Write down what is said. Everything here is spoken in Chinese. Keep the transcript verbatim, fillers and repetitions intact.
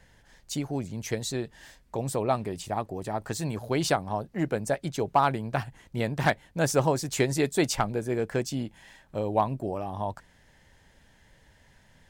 几乎已经全是拱手让给其他国家。可是你回想哈，日本在一九八零年代那时候是全世界最强的这个科技呃王国了哈。